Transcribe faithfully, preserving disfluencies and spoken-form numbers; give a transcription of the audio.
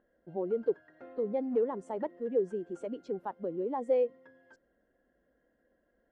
Vồ liên tục, tù nhân nếu làm sai bất cứ điều gì thì sẽ bị trừng phạt bởi lưới laser.